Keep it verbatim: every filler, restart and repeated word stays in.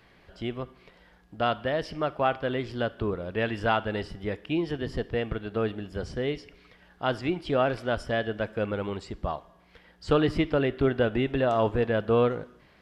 da décima quarta Legislatura, realizada nesse dia quinze de setembro de dois mil e dezesseis, às vinte horas, na sede da Câmara Municipal. Solicito a leitura da Bíblia ao vereador